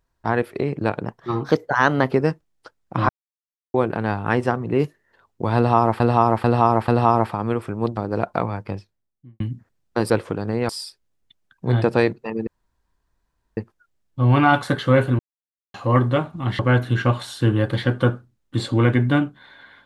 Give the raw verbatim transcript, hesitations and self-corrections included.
عارف ايه؟ لا لا، اه. خطة عامة كده. اه. احاول انا عايز اعمل ايه، وهل هعرف هل هعرف هل هعرف هل هعرف اعمله في المدة ولا لا، وهكذا. مم. هذا الفلانية بس. وانت أيوة. طيب بتعمل ايه؟ هو أنا عكسك شوية في الحوار ده، عشان طبيعتي شخص بيتشتت بسهولة جدا.